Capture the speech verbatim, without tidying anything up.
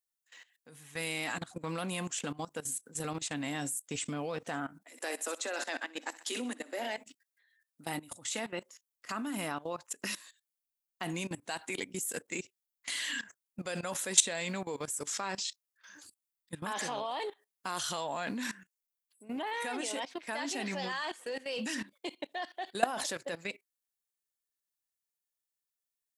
ואנחנו גם לא נהיה מושלמות, אז זה לא משנה, אז תשמרו את, ה, את העצות שלכם. אני, את כאילו מדברת, ואני חושבת כמה הערות אני נתתי לגיסתי בנופש שהיינו בו בסופש. האחרון? האחרון. מה? אני ממש מופתעת נפלאה, סוזי. לא, עכשיו תביא.